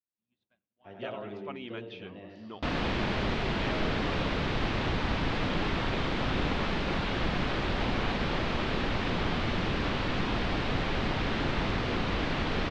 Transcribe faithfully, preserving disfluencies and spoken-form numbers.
Yeah, I mean, it's funny you mentioned not.